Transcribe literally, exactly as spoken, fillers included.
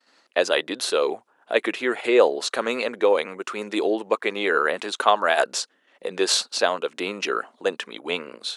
As I did so, I could hear hails coming and going between the old buccaneer and his comrades, and this sound of danger lent me wings.